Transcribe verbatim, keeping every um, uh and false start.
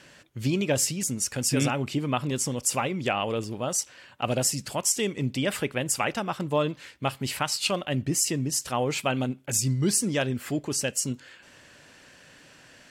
weniger Seasons, könntest du ja mhm. sagen, okay, wir machen jetzt nur noch zwei im Jahr oder sowas. Aber dass sie trotzdem in der Frequenz weitermachen wollen, macht mich fast schon ein bisschen misstrauisch, weil man, also sie müssen ja den Fokus setzen